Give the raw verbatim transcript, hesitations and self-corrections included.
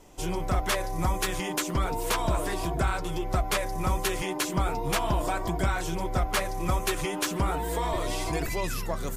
No tapete não tem hits, mano. Passei ajudado do tapete não tem hits, mano. Bato gajo no tapete não tem hits, mano. Foge. Nervoso escorre